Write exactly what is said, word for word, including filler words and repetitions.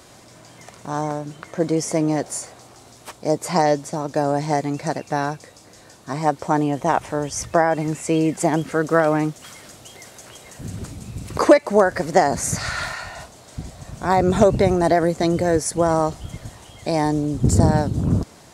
uh, producing its its heads, I'll go ahead and cut it back. I have plenty of that for sprouting seeds and for growing. Quick work of this. I'm hoping that everything goes well, and uh,